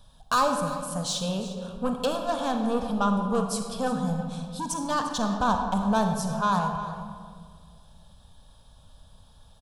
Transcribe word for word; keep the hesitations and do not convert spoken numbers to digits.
Isaac, says she, when Abraham laid him on the wood to kill him, he did not jump up and run to hide.